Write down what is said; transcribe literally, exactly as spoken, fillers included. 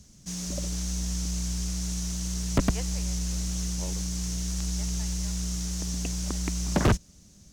Geçme geçme. Oldu.